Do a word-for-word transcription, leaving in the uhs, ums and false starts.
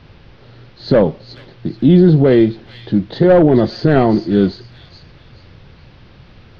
So, the easiest way to tell when a sound is